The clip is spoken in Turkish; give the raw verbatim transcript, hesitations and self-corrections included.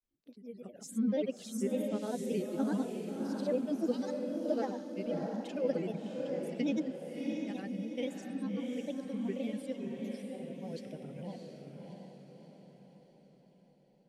Aslında kişisel bazı değil ama çabucak zaman da çok olabilir. Neden? Yani resmen anlamındaki bir benziyor.